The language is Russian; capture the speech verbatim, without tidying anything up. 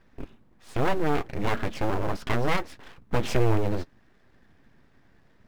Сегодня я хочу вам рассказать, почему нельзя